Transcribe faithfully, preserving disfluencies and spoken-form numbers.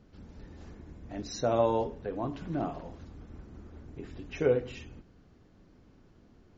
And so they want to know if the church